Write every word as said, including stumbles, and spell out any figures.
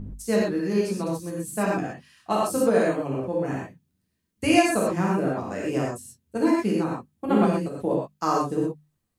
ser du, det är liksom något som inte stämmer. Ja, så börjar de hålla på med det här. Det som händer, Amanda, är att den här kvinnan, hon har bara hittat på alltihop.